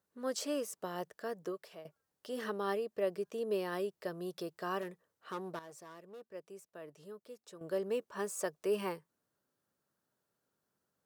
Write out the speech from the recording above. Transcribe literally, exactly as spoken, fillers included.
मुझे इस बात का दुख है कि हमारी प्रगति में आई कमी के कारण हम बाजार में प्रतिस्पर्धियों के चुंगल में फंस सकते हैं।